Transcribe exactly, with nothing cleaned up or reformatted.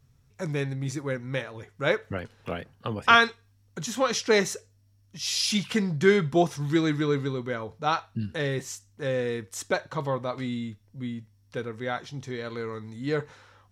and then the music went metally, right? Right, right. I'm with you. And I just want to stress, she can do both really, really, really well. That mm. uh, uh, Spit cover that we we did a reaction to earlier on in the year